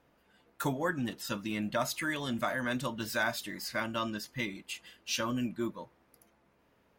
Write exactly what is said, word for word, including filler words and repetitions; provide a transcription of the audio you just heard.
Coordinates of the industrial environmental disasters found on this page, shown in Google.